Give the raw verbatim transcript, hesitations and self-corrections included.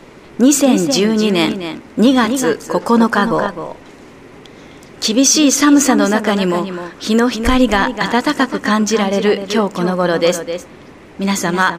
にせんじゅうにねんにがつここのか号。厳しい寒さの中にも日の光が暖かく感じられる今日この頃です。皆様